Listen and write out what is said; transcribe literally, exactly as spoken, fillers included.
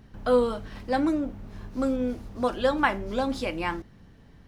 เออแล้วมึงมึงบทเรื่องใหม่มึงเริ่มเขียนยัง